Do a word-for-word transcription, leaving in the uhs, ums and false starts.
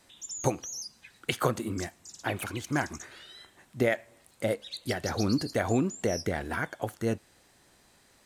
Punkt. Ich konnte ihn mir einfach nicht merken. Der, äh, ja, der Hund, der Hund, der, der lag auf der